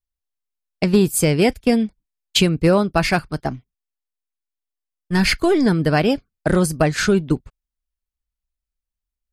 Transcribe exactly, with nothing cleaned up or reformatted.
Витя Веткин, чемпион по шахматам. На школьном дворе рос большой дуб.